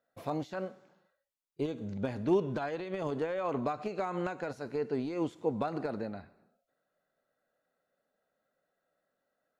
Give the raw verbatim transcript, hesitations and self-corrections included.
Function ایک محدود دائرے میں ہو جائے اور باقی کام نہ کر سکے تو یہ اس کو بند کر دینا ہے۔